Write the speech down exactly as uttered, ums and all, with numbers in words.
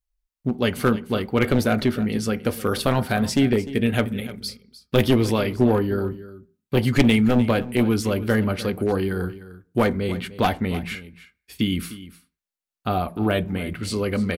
like for like, like what it comes down to for me is like the first Final Fantasy, they, they didn't have names. Like it was like warrior, like you could name them, but it was like very much like warrior, white mage, black mage, thief, uh, red mage, which is like a